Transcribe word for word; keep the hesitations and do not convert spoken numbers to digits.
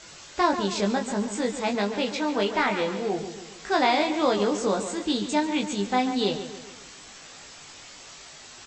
到底什么层次才能被称为大人物？克莱恩若有所思地将日记翻页。